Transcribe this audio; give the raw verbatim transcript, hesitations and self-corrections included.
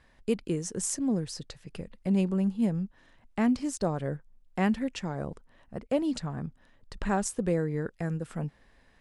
It is a similar certificate enabling him and his daughter and her child at any time to pass the barrier and the front.